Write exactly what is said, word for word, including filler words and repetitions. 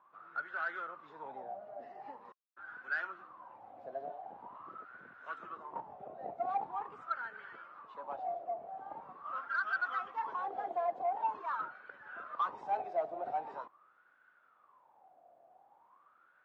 अभी तो आगे हो रहा हूँ, पीछे तो हो नहीं रहा। बुलाए मुझे, चला गया। और कुछ बताओ, वोट किसको डालने आए? शहबाज। आप बताइए क्या खान का साथ छोड़ रहे हैं या पाकिस्तान के साथ हूँ? मैं खान के साथ।